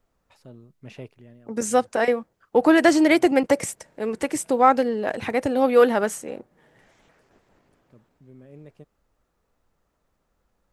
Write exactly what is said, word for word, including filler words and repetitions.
يحصل مشاكل يعني او كده. بالظبط ايوه. وكل ده generated من تكست تكست وبعض ال- الحاجات اللي هو بيقولها بس يعني. طب بما انك